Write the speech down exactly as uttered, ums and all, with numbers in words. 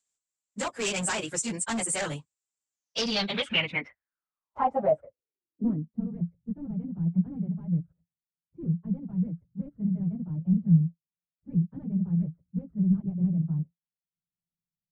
Don't create anxiety for students unnecessarily. A D M and risk management. Types of risk. one. Total risk. The sum of identified and unidentified risks. two. Identified risk. Risks that have been identified and determined. three. Unidentified risk. Risk that has not yet been identified.